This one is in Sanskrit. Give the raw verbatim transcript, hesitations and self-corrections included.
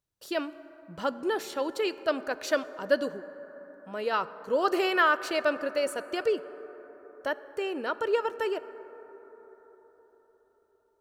ह्यं भग्नशौचयुक्तं कक्षम् अददुः। मया क्रोधेन आक्षेपं कृते सत्यपि तत् ते न पर्यवर्तयन्।